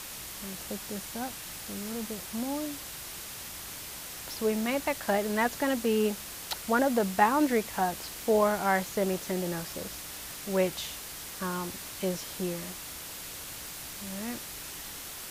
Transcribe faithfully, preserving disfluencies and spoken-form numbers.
and pick this up a little bit more. So we made that cut, and that's going to be one of the boundary cuts for our semitendinosus, which um, is here. All right.